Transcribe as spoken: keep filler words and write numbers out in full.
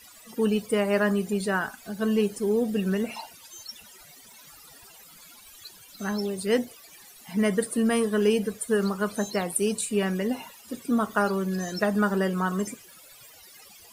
الكولي تاعي راني ديجا غليته بالملح، راه واجد. هنا درت الماء يغلي، درت مغرفه تاع زيت، شويه ملح، درت المقارون بعد ما غلى الماء،